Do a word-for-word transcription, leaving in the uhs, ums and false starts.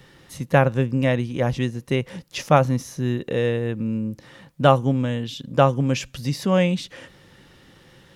se tarda dinheiro e às vezes até desfazem-se um, de, algumas, de algumas posições.